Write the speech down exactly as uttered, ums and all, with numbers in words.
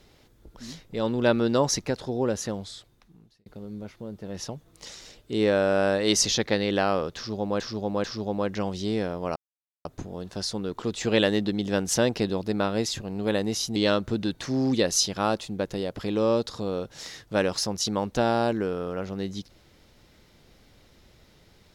Et en nous l'amenant, c'est quatre euros la séance. C'est quand même vachement intéressant. Et, euh, et c'est chaque année là, toujours au mois, toujours au mois, toujours au mois de janvier, euh, voilà, pour une façon de clôturer l'année deux mille vingt-cinq et de redémarrer sur une nouvelle année. Il y a un peu de tout, il y a Sirat, une bataille après l'autre, euh, valeurs sentimentales, euh, là j'en ai dit